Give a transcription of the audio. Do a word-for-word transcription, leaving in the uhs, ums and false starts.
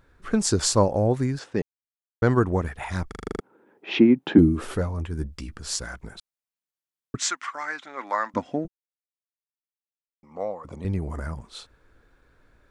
The princess saw all these things, remembered what had happened. She, too, fell into the deepest sadness, which surprised and alarmed the whole more than anyone else.